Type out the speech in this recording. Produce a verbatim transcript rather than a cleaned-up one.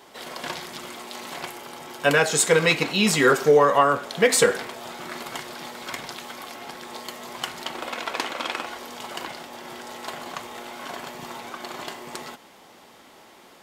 And that's just going to make it easier for our mixer.